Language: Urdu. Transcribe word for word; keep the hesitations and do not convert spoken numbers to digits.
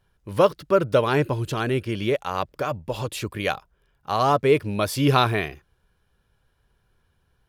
وقت پر دوائیں پہنچانے کے لیے آپ کا بہت شکریہ۔ آپ ایک مسیحا ہیں۔